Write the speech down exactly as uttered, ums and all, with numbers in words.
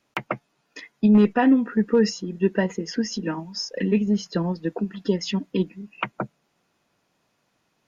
Il n'est pas non plus possible de passer sous silence l'existence de complications aiguës.